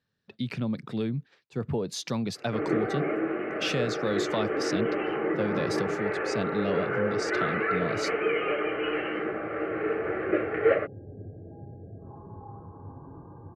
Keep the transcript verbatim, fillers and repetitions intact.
economic gloom to report its strongest ever quarter. Shares rose five percent, though they are still forty percent lower than this time last year.